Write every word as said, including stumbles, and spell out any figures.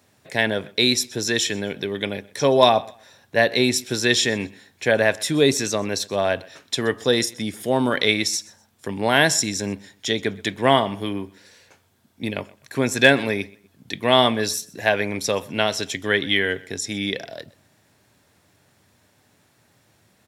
kind of ace position. They, they were going to co-op that ace position, try to have two aces on this squad to replace the former ace from last season, Jacob deGrom, who, you know, coincidentally, deGrom is having himself not such a great year because he uh,